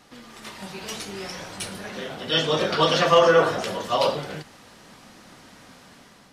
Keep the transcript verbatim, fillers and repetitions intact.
Entonces, votos a favor del objeto, por favor.